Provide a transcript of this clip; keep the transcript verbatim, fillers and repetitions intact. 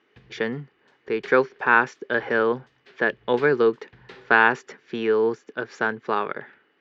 They drove past a hill that overlooked vast fields of sunflower.